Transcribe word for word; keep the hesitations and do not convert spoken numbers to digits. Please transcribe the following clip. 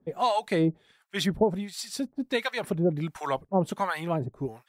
Åh, oh, okay. Hvis vi prøver, fordi så dækker vi ham for det der lille pull-up, og så kommer han hele vejen til kurven.